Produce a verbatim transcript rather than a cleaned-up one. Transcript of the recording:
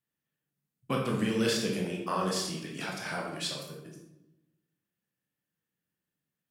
but the realistic and the honesty that you have to have with yourself. That